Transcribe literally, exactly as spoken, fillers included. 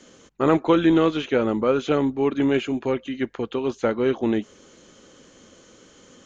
منم کلی نازش کردم، بعدش هم بردیمش اون پارکی که پاتوق سگای خونه